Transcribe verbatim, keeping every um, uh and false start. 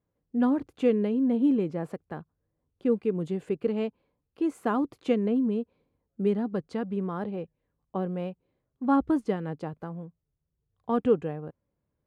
North Chennai نہیں لے جا سکتا کیونکہ مجھے فکر ہے کہ ساؤتھ چنئی میں میرا بچہ بیمار ہے اور میں واپس جانا چاہتا ہوں۔ (Auto driver)